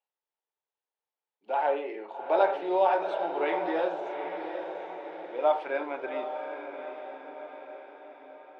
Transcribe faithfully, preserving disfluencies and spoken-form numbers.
ده حقيقي. خد بالك في واحد اسمه ابراهيم دياز بيلعب في ريال مدريد.